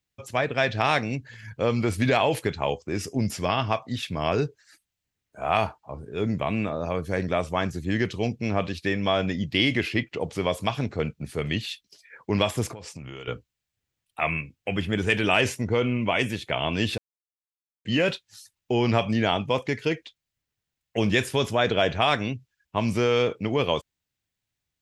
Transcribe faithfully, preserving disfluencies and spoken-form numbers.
zwei, drei Tagen ähm, das wieder aufgetaucht ist. Und zwar habe ich mal, ja, irgendwann habe ich vielleicht ein Glas Wein zu viel getrunken, hatte ich denen mal eine Idee geschickt, ob sie was machen könnten für mich und was das kosten würde. Ähm, ob ich mir das hätte leisten können, weiß ich gar nicht. Und habe nie eine Antwort gekriegt. Und jetzt vor zwei, drei Tagen haben sie eine Uhr raus.